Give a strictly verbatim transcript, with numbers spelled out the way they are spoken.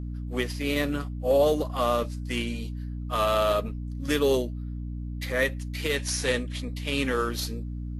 within all of the um, little pit, pits and containers and